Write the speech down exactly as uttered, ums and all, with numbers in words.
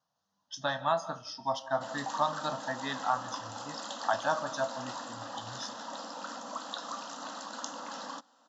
Чӑтаймасӑр Шупашкарти хӑнтӑр хӗвел ани ҫинчи ача-пӑча поликлиникине ҫеҫ.